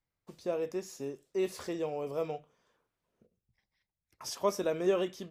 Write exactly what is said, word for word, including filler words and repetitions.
Coup de pied arrêté, c'est effrayant, ouais, vraiment. Je crois que c'est la meilleure équipe